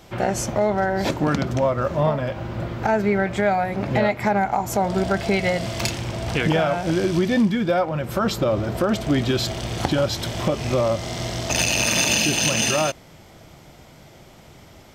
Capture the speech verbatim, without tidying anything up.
This over. Squirted water on it. As we were drilling, yeah. and it kind of also lubricated. Yeah, uh, we didn't do that one at first though. At first we just just put the, just went dry.